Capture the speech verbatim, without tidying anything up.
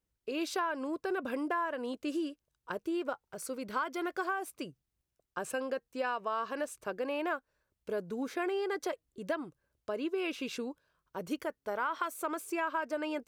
एषा नूतनभण्डारनीतिः अतीव असुविधाजनकः अस्ति, असङ्गत्या वाहनस्थगनेन, प्रदूषणेन च इदं परिवेशिषु अधिकतराः समस्याः जनयति।